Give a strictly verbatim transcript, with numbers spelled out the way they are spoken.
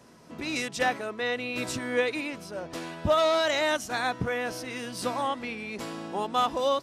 Be a jack of many trades, but as that presses on me, on my whole